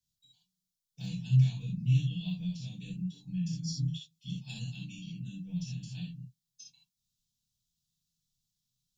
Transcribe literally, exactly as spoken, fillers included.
Bei Angabe mehrerer Wörter werden Dokumente gesucht, die alle angegebenen Wörter enthalten.